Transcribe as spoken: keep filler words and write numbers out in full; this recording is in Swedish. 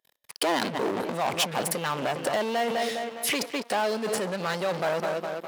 en bo vart som helst i landet eller flytta under tiden man jobbar och